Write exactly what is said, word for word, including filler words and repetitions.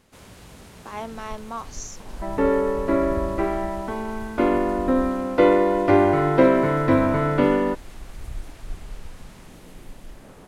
by my mouse.